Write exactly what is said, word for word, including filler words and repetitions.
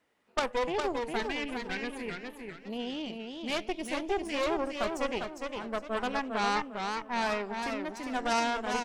நீ நேத்துக்கு செஞ்சிருந்தே ஒரு பச்சடி, அந்த புடலங்கா சின்ன சின்னதா